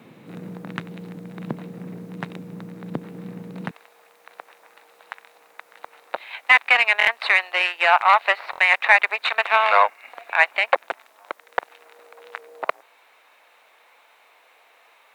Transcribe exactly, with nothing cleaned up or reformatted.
Not getting an answer in the uh, office. May I try to reach him at home? No. I think.